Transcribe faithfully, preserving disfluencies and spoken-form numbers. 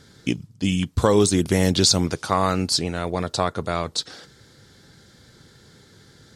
the pros, the advantages, some of the cons. You know, I want to talk about